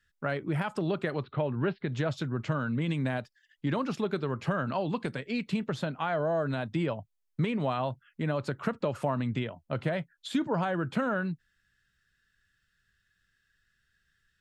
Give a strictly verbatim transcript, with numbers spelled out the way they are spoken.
right? We have to look at what's called risk-adjusted return, meaning that you don't just look at the return. Oh, look at the eighteen percent I R R in that deal. Meanwhile, you know, it's a crypto farming deal, okay? Super high return,